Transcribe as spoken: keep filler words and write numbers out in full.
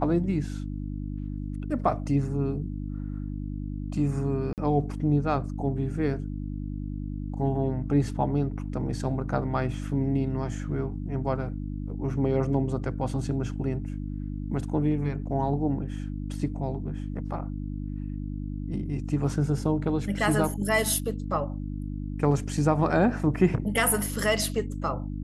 Além disso, epá, tive, tive a oportunidade de conviver com, principalmente, porque também isso é um mercado mais feminino, acho eu, embora os maiores nomes até possam ser masculinos, mas de conviver com algumas psicólogas, epá, e, e tive a sensação que elas Na Casa de precisavam, Ferreiros, Espeto de Pau. que elas precisavam, hã? O quê? Na Casa de Ferreiros, Espeto de Pau.